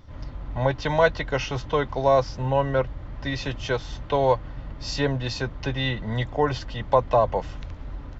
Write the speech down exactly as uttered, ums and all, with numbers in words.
математика шестой класс номер тысяча сто семьдесят три никольский потапов